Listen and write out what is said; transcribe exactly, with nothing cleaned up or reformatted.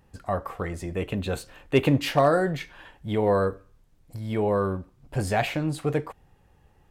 are crazy. They can just, they can charge your, your possessions with a